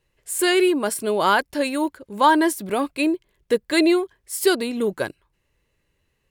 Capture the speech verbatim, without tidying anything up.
سٲری مصنوعات تھٲیِوکھ وانَس برٛونٛہہ کنہِ تہٕ کٕنِو سیوٚدُے لوٗکَن۔